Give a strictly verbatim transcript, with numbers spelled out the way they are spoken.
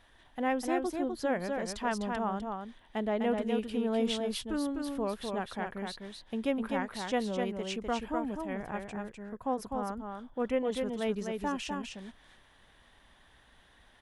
and I was, and able, I was to able to observe as time, as time went, on, went on, and I noted the accumulation of spoons, forks, nutcrackers, and gimcracks generally that she brought home with her after her calls upon, or dinners with ladies of fashion,